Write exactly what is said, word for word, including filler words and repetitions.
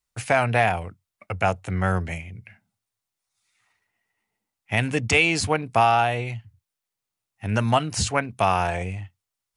found out about the mermaid. And the days went by, and the months went by,